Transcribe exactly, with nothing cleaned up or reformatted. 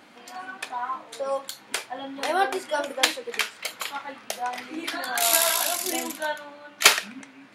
So, alam niyo, I want this gum because look at this. Alam mo yung ganun.